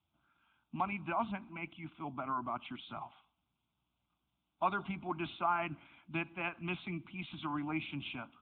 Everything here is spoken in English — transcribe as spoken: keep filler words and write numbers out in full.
Money doesn't make you feel better about yourself. Other people decide that that missing piece is a relationship.